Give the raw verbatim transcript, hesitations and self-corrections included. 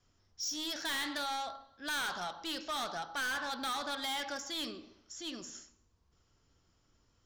She had not before, but now like things.